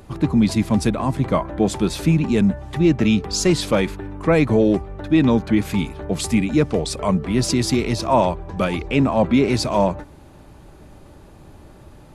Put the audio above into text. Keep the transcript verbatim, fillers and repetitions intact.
Kommissie van Suid-Afrika, posbus vier een twee drie ses vyf, Craig Hall twee nul twee vier of stuur 'n e-pos aan b c c s a by n a b s a